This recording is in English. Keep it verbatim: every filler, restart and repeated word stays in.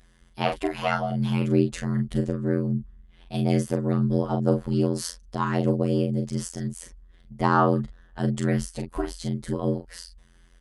After Helen had returned to the room, and as the rumble of the wheels died away in the distance, Dowd addressed a question to Oakes.